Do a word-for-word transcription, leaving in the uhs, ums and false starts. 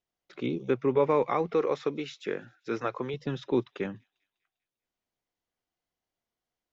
wypróbował autor osobiście, ze znakomitym skutkiem.